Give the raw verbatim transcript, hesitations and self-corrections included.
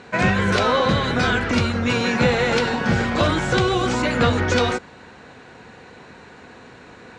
San Martín Miguel con sus cien gauchos.